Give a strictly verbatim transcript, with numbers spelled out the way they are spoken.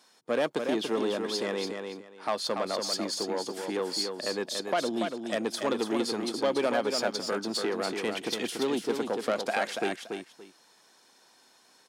But empathy, but empathy is really is understanding, understanding how someone how else someone sees the world and feels, and it's, and it's quite elite. elite. And it's and one it's of the reasons, reasons why we don't have a sense of urgency around change, because it's really difficult for us to actually